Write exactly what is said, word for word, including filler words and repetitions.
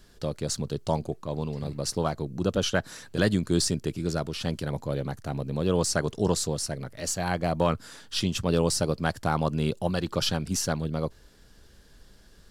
aki azt mondta, hogy tankokkal vonulnak be a szlovákok Budapestre, de legyünk őszinték, igazából senki nem akarja megtámadni Magyarországot, Oroszországnak esze ágában sincs Magyarországot megtámadni, Amerika sem hiszem, hogy meg a